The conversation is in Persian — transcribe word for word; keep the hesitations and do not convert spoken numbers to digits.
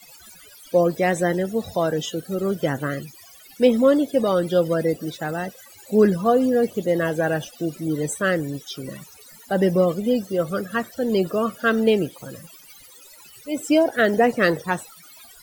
با گزنه و خار شتر و گون. مهمانی که به آنجا وارد می شود، گلهایی را که به نظرش خوب می رسند می چیند و به باقی گیاهان حتی نگاه هم نمی کند. بسیار اندکند کس